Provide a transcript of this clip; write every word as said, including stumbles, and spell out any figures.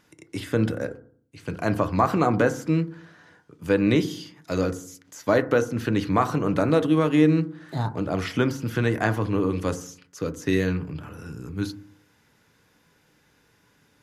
Ich finde, ich finde einfach machen am besten. Wenn nicht, also als zweitbesten finde ich machen und dann darüber reden. Ja. Und am schlimmsten finde ich einfach nur irgendwas zu erzählen und müssen